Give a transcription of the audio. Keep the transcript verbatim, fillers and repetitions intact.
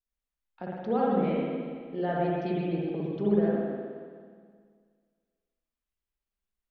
Actualment, la vitivinicultura